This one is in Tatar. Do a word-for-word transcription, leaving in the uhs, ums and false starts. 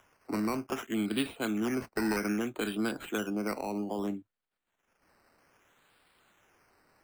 Моннан тыш инглиз һәм немец телләреннән тәрҗемә эшләренә дә алынгалыйм.